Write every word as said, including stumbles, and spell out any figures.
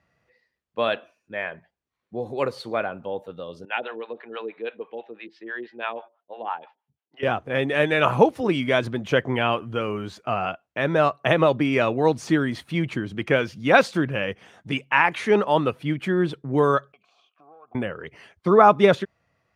But man, wha what a sweat on both of those, and neither were looking really good, but both of these series now alive. Yeah, and and then hopefully you guys have been checking out those uh, M L M L B uh, World Series futures because yesterday the action on the futures were extraordinary throughout the yesterday.